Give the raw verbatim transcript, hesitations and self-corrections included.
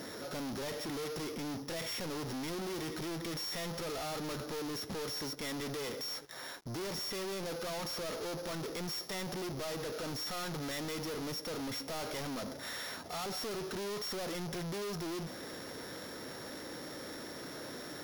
congratulatory interaction with newly recruited Central Armed Police Forces candidates. Their saving accounts were opened instantly by the concerned manager, Mister Mushtaq Ahmed. Also, recruits were introduced with